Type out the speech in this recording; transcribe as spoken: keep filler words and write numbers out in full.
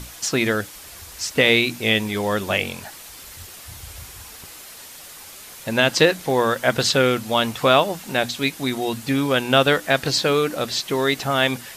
leader, stay in your lane. And that's it for episode one twelve. Next week we will do another episode of Storytime